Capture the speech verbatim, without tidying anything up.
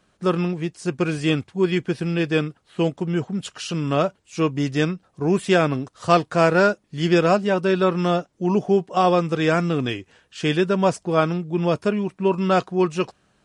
Vitse-prezidenti wezifesinden soňky möhüm çykyşyna Joe Biden Russiýanyň halkara liberal ýagdaýlaryna uly hop awandyrýanlygyny, şeýle de Moskwanyň günwatar ýurtlaryna boljak